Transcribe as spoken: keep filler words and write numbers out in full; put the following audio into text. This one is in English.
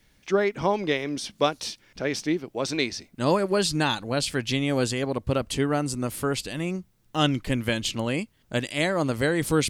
straight home games, but I tell you, Steve, it wasn't easy. No, it was not. West Virginia was able to put up two runs in the first inning, unconventionally. An error on the very first